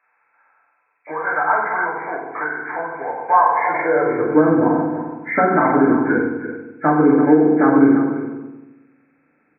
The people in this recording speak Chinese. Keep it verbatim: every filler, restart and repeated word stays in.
国内的安全用户可以通过王老师设立的官网三 w 点 w o w w